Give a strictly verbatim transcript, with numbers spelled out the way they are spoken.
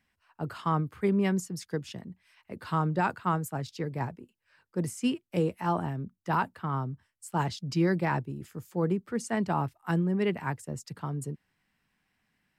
a Calm premium subscription at calm.com slash Dear Gabby. Go to C-A-L-M dot com slash Dear Gabby for forty percent off unlimited access to Calm's.